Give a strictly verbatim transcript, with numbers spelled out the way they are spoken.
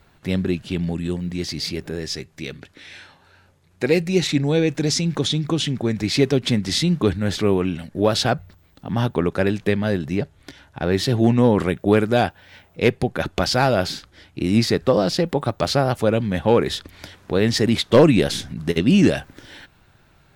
septiembre y quien murió un diecisiete de septiembre. tres uno nueve, tres cinco cinco, cinco siete ocho cinco es nuestro WhatsApp. Vamos a colocar el tema del día. A veces uno recuerda épocas pasadas y dice, todas épocas pasadas fueron mejores. Pueden ser historias de vida.